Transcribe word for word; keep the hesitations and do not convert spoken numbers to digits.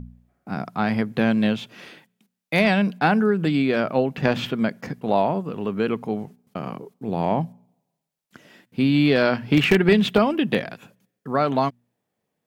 uh, I have done this. And under the uh, Old Testament law, the Levitical uh, law, he uh, he should have been stoned to death right along